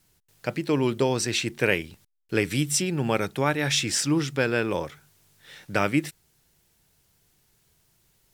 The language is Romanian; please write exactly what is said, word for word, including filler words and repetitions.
Capitolul douăzeci și trei. Leviții, numărătoarea și slujbele lor. David